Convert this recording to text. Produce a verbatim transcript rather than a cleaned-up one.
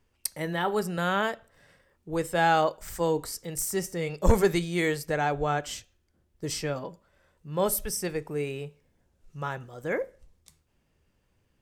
And that was not without folks insisting over the years that I watch the show. Most specifically, my mother,